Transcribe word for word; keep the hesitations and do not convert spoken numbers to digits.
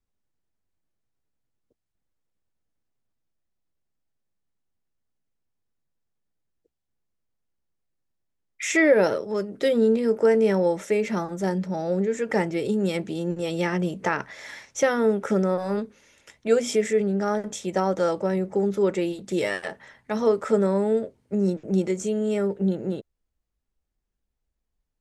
是我对您这个观点我非常赞同，我就是感觉一年比一年压力大，像可能，尤其是您刚刚提到的关于工作这一点，然后可能你你的经验，你你